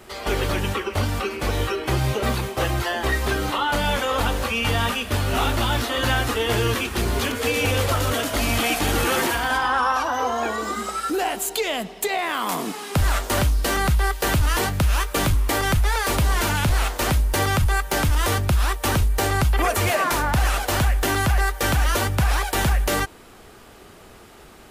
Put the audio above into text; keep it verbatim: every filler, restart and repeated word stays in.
Let's get down.